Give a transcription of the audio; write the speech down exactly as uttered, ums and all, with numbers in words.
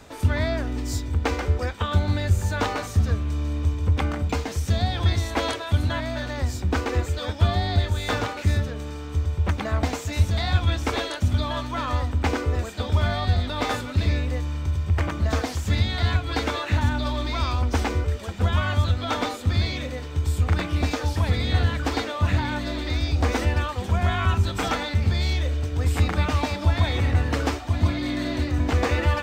Friends, we're all misunderstood. You say we stand for nothing, that's the way we understood. Now we see everything that's going wrong with the world and those who lead it. Now we see everything that's going wrong with the world and those who lead it. So we keep away like we don't have the means. Waiting on the world to beat it. We keep on waiting, waiting, waiting on